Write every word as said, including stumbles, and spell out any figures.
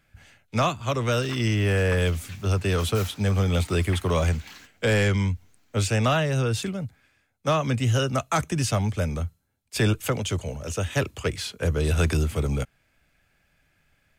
Nå, har du været i, øh, hvad hedder det, og så nævnte hun et eller andet sted, jeg kan huske, hvor du var hen. Øhm, og så sagde nej, jeg havde været i Silvan. Nå, men de havde nøjagtigt de samme planter til femogtyve kroner, altså halv pris af, hvad jeg havde givet for dem der.